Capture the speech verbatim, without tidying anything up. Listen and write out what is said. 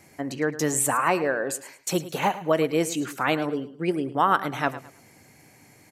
and your desires to get what it is you finally really want and have